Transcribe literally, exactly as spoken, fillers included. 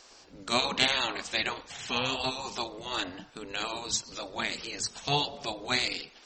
go down if they don't follow the one who knows the way. He is called the way